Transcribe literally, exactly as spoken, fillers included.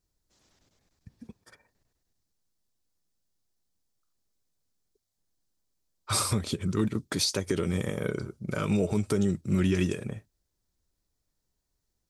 いや、努力したけどね、なもう本当に無理やりだよね。